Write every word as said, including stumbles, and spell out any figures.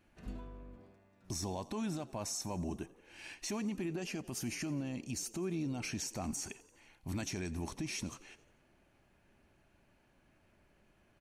Золотой запас свободы. Сегодня передача, посвященная истории нашей станции. В начале двухтысячных